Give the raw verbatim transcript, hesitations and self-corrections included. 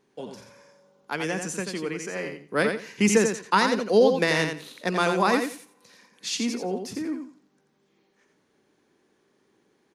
old. I mean, that's essentially what he's saying, right? He says, I'm an old man, and my wife, she's old too.